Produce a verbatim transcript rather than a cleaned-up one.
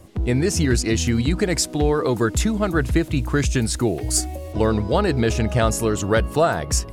In this year's issue, you can explore over two hundred fifty Christian schools, learn one admission counselor's red flags,